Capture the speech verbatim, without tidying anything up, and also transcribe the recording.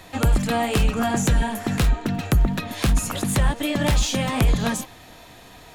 В твоих глазах сердца превращает вас.